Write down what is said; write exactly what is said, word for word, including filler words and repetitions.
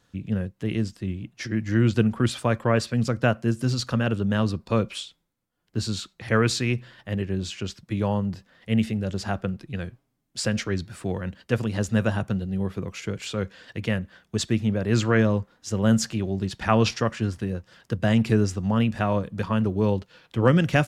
you know, there is the Jews didn't crucify Christ, things like that. This, this has come out of the mouths of popes. This is heresy, and it is just beyond anything that has happened, you know, centuries before, and definitely has never happened in the Orthodox Church. So again, we're speaking about Israel, Zelensky, all these power structures, the the bankers, the money power behind the world. The Roman Catholic